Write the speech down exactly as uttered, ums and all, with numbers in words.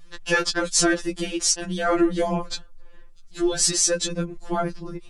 Catch outside the gates and the outer yard. Ulysses said to them quietly,